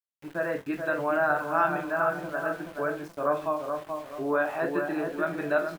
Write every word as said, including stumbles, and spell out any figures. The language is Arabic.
في فرق جدا، وانا هعمل اللي انا عايزه. انا نازل كويس الصراحه، وحته الاهتمام بالنفس